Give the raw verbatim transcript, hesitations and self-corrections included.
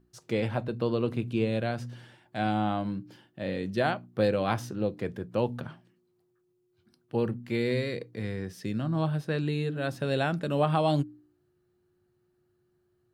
quéjate todo lo que quieras, um, eh, ya, pero haz lo que te toca. Porque eh, si no, no vas a salir hacia adelante, no vas a avanzar.